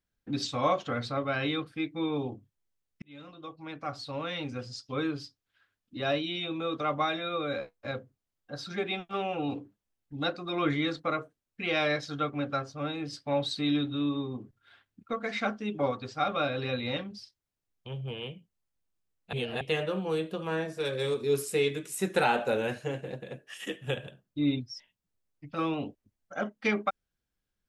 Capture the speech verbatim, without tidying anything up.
de software, sabe? Aí eu fico criando documentações, essas coisas. E aí o meu trabalho é, é, é sugerindo metodologias para criar essas documentações com auxílio do de qualquer chatbot, sabe? L L Ms. Uhum. Eu não entendo muito, mas eh, eu, eu sei do que se trata, né? Isso. Então, é porque